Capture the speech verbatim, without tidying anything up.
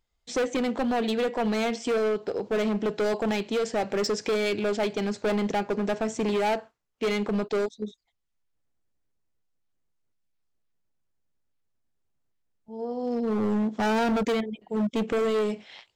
Ustedes tienen como libre comercio, por ejemplo, todo con Haití, o sea, por eso es que los haitianos pueden entrar con tanta facilidad, tienen como todos sus... Oh, ah, no tienen ningún tipo de